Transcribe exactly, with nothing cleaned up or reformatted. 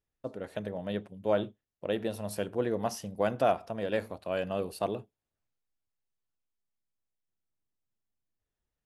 ¿no? Pero es gente como medio puntual. Por ahí pienso, no sé, el público más cincuenta está medio lejos todavía, ¿no? De usarlo.